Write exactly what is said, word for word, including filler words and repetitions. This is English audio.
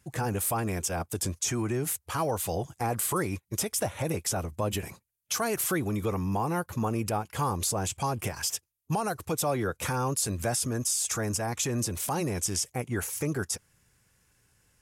kind of finance app that's intuitive, powerful, ad-free, and takes the headaches out of budgeting. Try it free when you go to monarchmoney.com slash podcast. Monarch puts all your accounts, investments, transactions, and finances at your fingertips.